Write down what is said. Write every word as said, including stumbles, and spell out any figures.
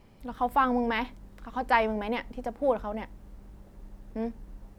แล้วเขาฟังมึงไหมเขาเข้าใจมึงไหมเนี่ยที่จะพูดเขาเนี่ย